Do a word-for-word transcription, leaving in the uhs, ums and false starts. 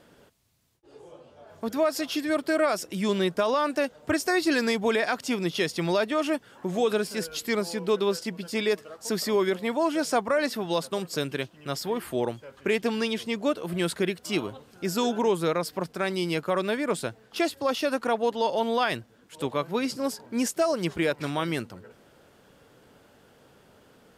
В двадцать четвёртый раз юные таланты, представители наиболее активной части молодежи в возрасте с четырнадцати до двадцати пяти лет со всего Верхневолжья собрались в областном центре на свой форум. При этом нынешний год внес коррективы. Из-за угрозы распространения коронавируса часть площадок работала онлайн, что, как выяснилось, не стало неприятным моментом.